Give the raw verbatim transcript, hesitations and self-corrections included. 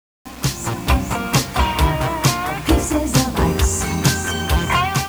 Pieces of ice.